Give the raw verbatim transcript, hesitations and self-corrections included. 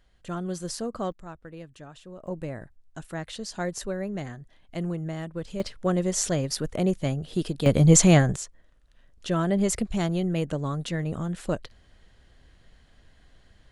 John was the so-called property of Joshua O'Bear, a fractious, hard-swearing man, and when mad would hit one of his slaves with anything he could get in his hands. John and his companion made the long journey on foot.